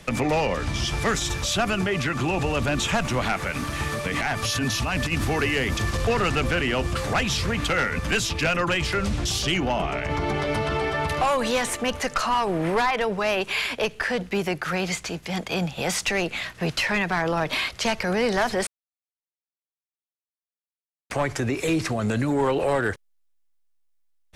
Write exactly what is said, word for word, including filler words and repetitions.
For Lords. First, seven major global events had to happen. They have since nineteen forty-eight. Order the video Christ Return. This generation, see why. Oh, yes, make the call right away. It could be the greatest event in history, the return of our Lord. Jack, I really love this. Point to the eighth one, the New World Order.